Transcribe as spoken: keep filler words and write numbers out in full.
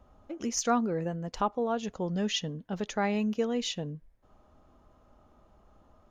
slightly stronger than the topological notion of a triangulation.